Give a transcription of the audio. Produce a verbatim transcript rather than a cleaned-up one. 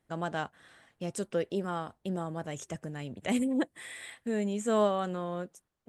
がまだ、いや、ちょっと今、今はまだ行きたくないみたいな風に、そう、あの、